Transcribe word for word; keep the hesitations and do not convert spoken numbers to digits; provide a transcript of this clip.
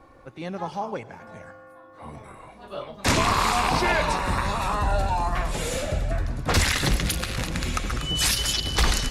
At the end of the hallway back there. Oh no. Shit!